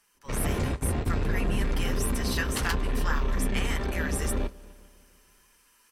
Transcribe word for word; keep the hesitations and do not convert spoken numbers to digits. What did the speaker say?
Savings from premium gifts to show-stopping flowers and irresistible.